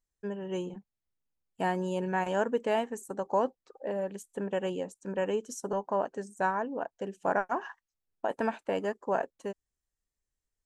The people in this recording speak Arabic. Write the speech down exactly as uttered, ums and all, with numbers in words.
الاستمرارية. يعني المعيار بتاعي في الصداقات آه، الاستمرارية استمرارية الصداقة وقت الزعل، وقت الفرح، وقت محتاجك، وقت